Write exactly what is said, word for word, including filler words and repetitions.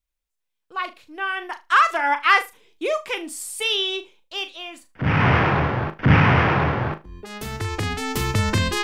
like none other. As you can see, it is